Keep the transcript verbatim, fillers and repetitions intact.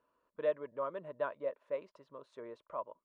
But Edward Norman had not yet faced his most serious problem.